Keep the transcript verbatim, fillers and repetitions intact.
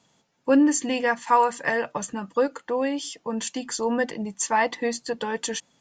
Bundesliga VfL Osnabrück durch und stieg somit in die zweithöchste deutsche Spielklasse.